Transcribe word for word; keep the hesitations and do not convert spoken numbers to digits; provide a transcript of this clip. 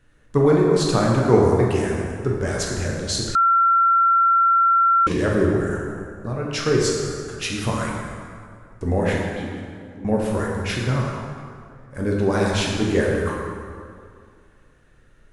But when it was time to go on again, the basket had disappeared everywhere. Not a trace of it could she find. The more she, the more frightened she got, and at last she began to cry.